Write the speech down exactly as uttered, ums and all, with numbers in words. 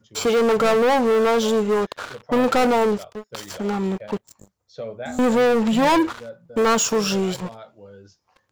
Сиреноголовый у нас живет. Он никогда не встретится нам на пути. Мы его убьем, нашу жизнь.